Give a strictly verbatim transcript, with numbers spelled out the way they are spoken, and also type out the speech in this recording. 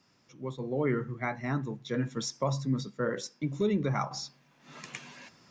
was a lawyer who had handled Jennifer's posthumous affairs, including the house.